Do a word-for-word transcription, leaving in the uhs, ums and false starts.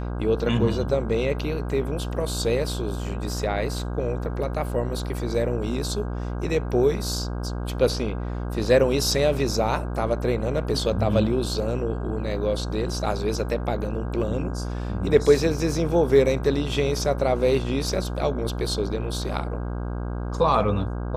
E outra uhum. coisa também é que teve uns processos judiciais contra plataformas que fizeram isso e depois, tipo assim, fizeram isso sem avisar, tava treinando, a pessoa tava uhum. ali usando o negócio deles, às vezes até pagando um plano, e depois eles desenvolveram a inteligência através disso e as, algumas pessoas denunciaram. Claro, né?